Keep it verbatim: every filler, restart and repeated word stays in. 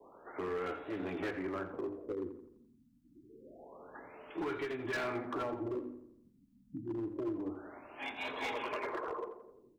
For uh, anything heavy like this. We're getting down gradually.